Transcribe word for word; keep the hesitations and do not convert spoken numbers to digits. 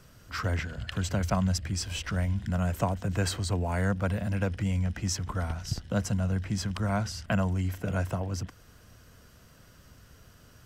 treasure. First I found this piece of string, and then I thought that this was a wire, but it ended up being a piece of grass. That's another piece of grass, and a leaf that I thought was a